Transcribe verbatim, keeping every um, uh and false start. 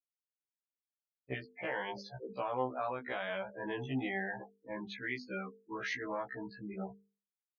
His parents, Donald Alagiah, an engineer, and Teresa, were Sri Lankan Tamil.